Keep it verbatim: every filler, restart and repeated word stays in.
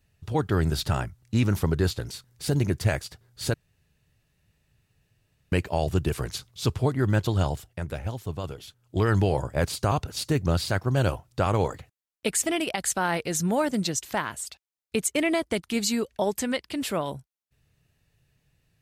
Report during this time, even from a distance. Sending a text, set make all the difference. Support your mental health and the health of others. Learn more at stop stigma sacramento dot org. Xfinity X Fi is more than just fast. It's internet that gives you ultimate control.